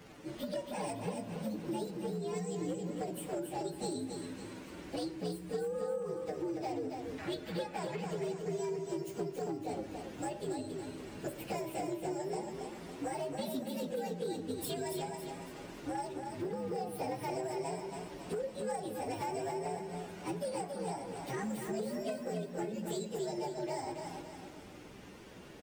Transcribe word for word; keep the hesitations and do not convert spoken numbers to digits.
అంతేకాకుండా తాము స్వయంగా కొన్ని పనులు చేయటం వల్ల కూడా